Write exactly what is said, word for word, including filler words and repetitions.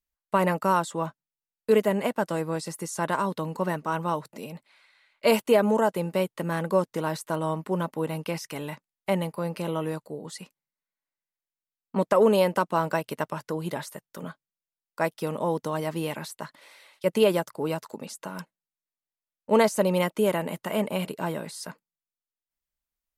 Painan kaasua. Yritän epätoivoisesti saada auton kovempaan vauhtiin. Ehtiä Muratin peittämään goottilaistaloon punapuiden keskelle, ennen kuin kello lyö kuusi. Mutta unien tapaan kaikki tapahtuu hidastettuna. Kaikki on outoa ja vierasta, ja tie jatkuu jatkumistaan. Unessani minä tiedän, että en ehdi ajoissa.